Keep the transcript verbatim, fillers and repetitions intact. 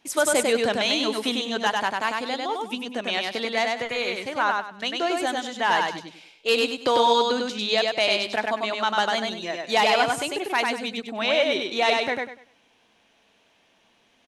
Se você viu também, o filhinho da Tatá, que ele é novinho também, acho que ele deve ter, sei lá, nem dois anos de idade. Ele todo dia pede para comer uma bananinha. E aí ela sempre faz o vídeo com ele, e aí...